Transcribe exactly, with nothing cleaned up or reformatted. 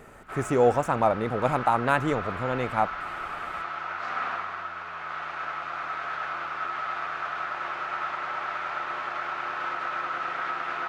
คือซี อี โอ เขาสั่งมาแบบนี้ผมก็ทำตามหน้าที่ของผมเท่านั้นเองครับ